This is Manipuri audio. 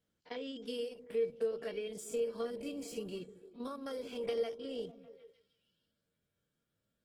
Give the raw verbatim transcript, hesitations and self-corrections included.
ꯑꯩꯒꯤ ꯀ꯭ꯔꯤꯞꯇꯣꯀꯔꯦꯟꯁꯤ ꯍꯣꯜꯗꯤꯡꯁꯤꯡꯒꯤ ꯃꯃꯜ ꯍꯦꯟꯒꯠꯂꯛꯂꯤ꯫